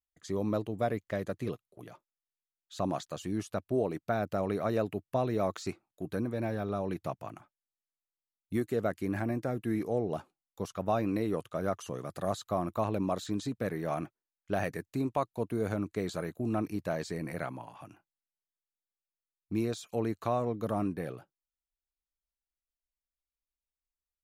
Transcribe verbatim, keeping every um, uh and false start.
ommeltu värikkäitä tilkkuja. Samasta syystä puoli päätä oli ajeltu paljaaksi, kuten Venäjällä oli tapana. Jykeväkin hänen täytyi olla, koska vain ne, jotka jaksoivat raskaan kahlemarssin Siperiaan, lähetettiin pakkotyöhön keisarikunnan itäiseen erämaahan. Mies oli Karl Grandel.